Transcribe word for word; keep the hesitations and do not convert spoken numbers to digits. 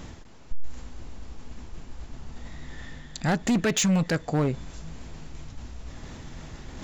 А ты почему такой?